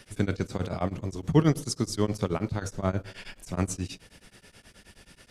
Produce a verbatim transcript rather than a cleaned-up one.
findet jetzt heute Abend unsere Podiumsdiskussion zur Landtagswahl zwanzig